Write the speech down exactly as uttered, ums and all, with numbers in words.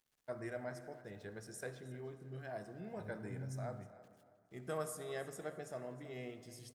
cadeira mais potente. Aí vai ser sete mil, oito mil reais. Uma cadeira, sabe? Então, assim, aí você vai pensar no ambiente,